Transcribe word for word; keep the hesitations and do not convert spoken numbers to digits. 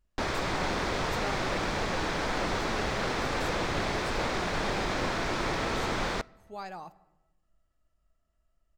Quite off.